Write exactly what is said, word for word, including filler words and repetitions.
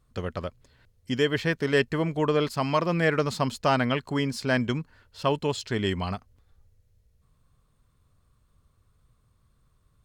പുറത്തുവിട്ടത്. ഇതേ വിഷയത്തിൽ ഏറ്റവും കൂടുതൽ സമ്മർദ്ദം നേരിടുന്ന സംസ്ഥാനങ്ങൾ ക്വീൻസ്ലാൻഡും സൗത്ത് ഓസ്ട്രേലിയയുമാണ്.